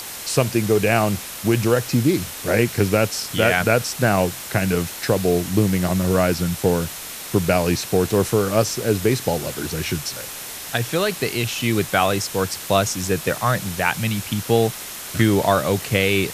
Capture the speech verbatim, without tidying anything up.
something go down with DirecTV, right? Because that's that yeah. that's now kind of trouble looming on the horizon for for Bally Sports, or for us as baseball lovers, I should say. I feel like the issue with Bally Sports Plus is that there aren't that many people who are okay